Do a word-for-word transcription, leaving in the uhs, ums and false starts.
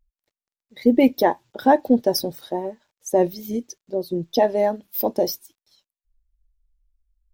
Rebecca raconte à son frère sa visite dans une caverne fantastique.